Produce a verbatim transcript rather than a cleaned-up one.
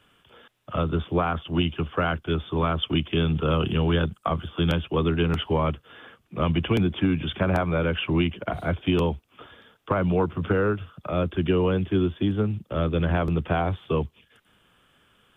uh, this last week of practice, the last weekend. Uh, you know, we had obviously nice weather to inter-squad. Um, between the two, just kind of having that extra week, I, I feel probably more prepared uh, to go into the season uh, than I have in the past. So